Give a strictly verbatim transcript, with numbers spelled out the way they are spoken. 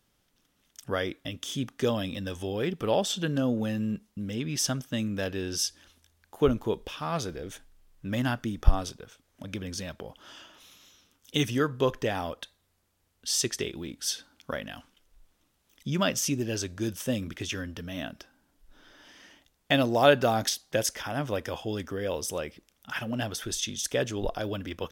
right? And keep going in the void, but also to know when maybe something that is quote unquote positive may not be positive. I'll give an example. If you're booked out six to eight weeks right now, you might see that as a good thing because you're in demand. And a lot of docs, that's kind of like a holy grail, is like, I don't want to have a Swiss cheese schedule. I want to be booked